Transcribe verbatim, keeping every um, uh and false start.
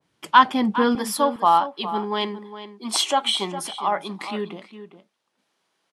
I can build a sofa even when instructions are included.